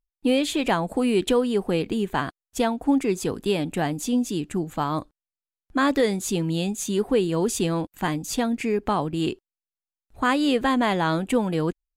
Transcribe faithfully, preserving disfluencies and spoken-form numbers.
云市长呼吁州议会立法，将空置酒店转经济住房。马顿警民集会游行反枪支暴力。华裔外卖郎仲流